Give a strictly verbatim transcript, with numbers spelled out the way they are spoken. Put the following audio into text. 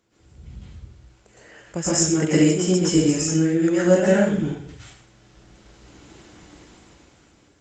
посмотреть интересную мелодраму